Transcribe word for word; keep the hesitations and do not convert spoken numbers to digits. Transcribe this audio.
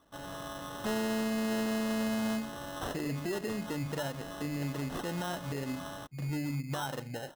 Se puede encontrar en el sistema del Boulevard.